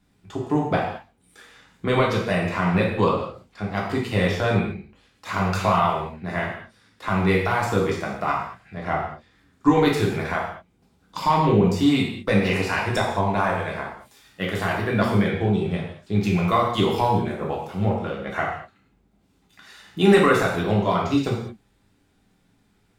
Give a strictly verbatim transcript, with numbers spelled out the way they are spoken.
ทุกรูปแบบไม่ว่าจะเป็นทางเน็ตเวิร์กทางแอปพลิเคชันทางคลาวด์นะฮะทาง Data Service ต่างๆนะครับรวมไปถึงนะครับข้อมูลที่เป็นเอกสารที่จับต้องได้เลยนะครับเอกสารที่เป็นด็อกิเมนต์พวกนี้เนี่ยจริงๆมันก็เกี่ยวข้องอยู่ในระบบทั้งหมดเลยนะครับยิ่งในบริษัทหรือองค์กรที่จะ